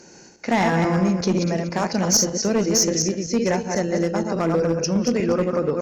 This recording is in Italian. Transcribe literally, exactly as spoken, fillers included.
Creano nicchie di mercato nel settore dei servizi grazie all'elevato valore aggiunto dei loro prodotti.